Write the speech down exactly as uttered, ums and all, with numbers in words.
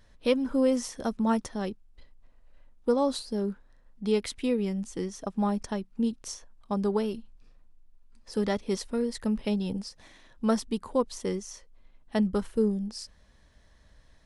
Him who is of my type will also the experiences of my type meet on the way, so that his first companions must be corpses and buffoons.